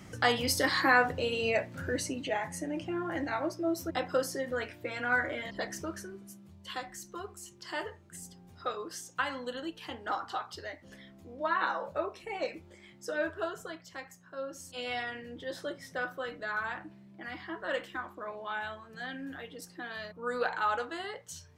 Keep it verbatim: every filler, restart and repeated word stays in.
I used to have a Percy Jackson account, and that was mostly, I posted like fan art and textbooks and textbooks, text posts. I literally cannot talk today. Wow, okay. So I would post like text posts and just like stuff like that. And I had that account for a while, and then I just kind of grew out of it.